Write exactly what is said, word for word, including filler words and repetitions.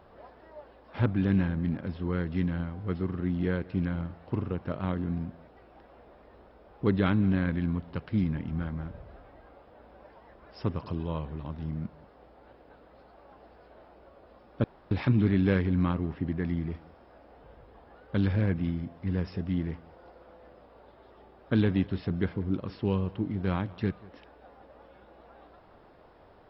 هب لنا من أزواجنا وذرياتنا قرة أعين واجعلنا للمتقين إماما. صدق الله العظيم. الحمد لله المعروف بدليله، الهادي إلى سبيله، الذي تسبحه الأصوات إذا عجت،